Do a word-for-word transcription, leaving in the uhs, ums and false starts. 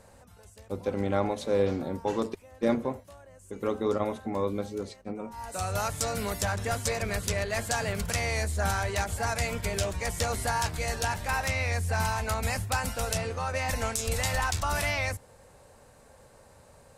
lo terminamos en, en poco tiempo. Yo creo que duramos como dos meses haciéndolo. Todos son muchachos firmes, fieles a la empresa. Ya saben que lo que se usa aquí es la cabeza. No me espanto del gobierno ni de la pobreza.